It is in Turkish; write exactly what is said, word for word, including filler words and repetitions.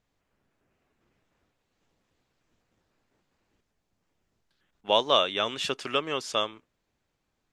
Valla yanlış hatırlamıyorsam